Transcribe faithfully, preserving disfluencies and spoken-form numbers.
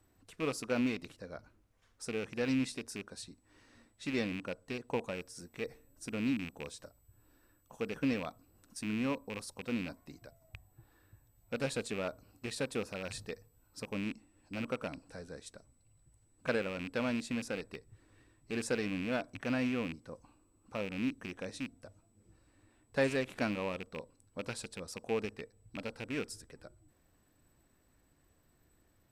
キプロスが見えてきたが、それを左にして通過し、シリアに向かって航海を続け、ツロに入港した。ここで船は積み荷を下ろすことになっていた。私たちは弟子たちを探して、そこになのかかん滞在した。彼らは御霊に示されて、エルサレムには行かないようにと、パウロに繰り返し言った。滞在期間が終わると、私たちはそこを出て、また旅を続けた。